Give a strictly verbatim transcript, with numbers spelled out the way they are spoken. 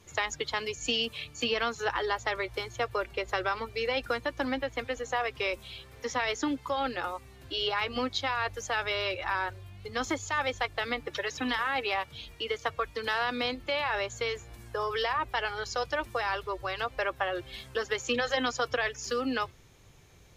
están escuchando y sí siguieron las advertencias porque salvamos vida. Y con esta tormenta siempre se sabe que, tú sabes, es un cono y hay mucha, tú sabes, uh, no se sabe exactamente, pero es una área y desafortunadamente a veces dobla. Para nosotros fue algo bueno, pero para los vecinos de nosotros al sur no